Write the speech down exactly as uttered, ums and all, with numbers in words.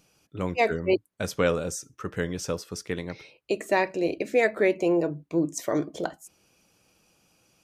long term, as well as preparing yourselves for scaling up. Exactly. If we are creating a boots from class,